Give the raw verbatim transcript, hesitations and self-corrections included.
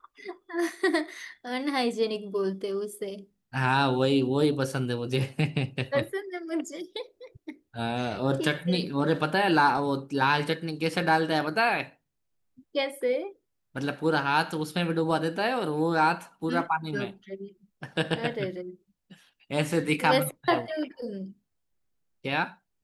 Unhygienic बोलते हैं उसे। हाँ वही वही पसंद है मुझे। पसंद है मुझे। हाँ, और ठीक है। चटनी, और ये पता है ला, वो लाल चटनी कैसे डालता है पता है? कैसे? मतलब पूरा हाथ उसमें भी डुबा देता है और वो हाथ पूरा पानी में। बाप रे। अरे रे। ऐसे दिखा वैसे बनता है वो। खाते हो तुम? क्या?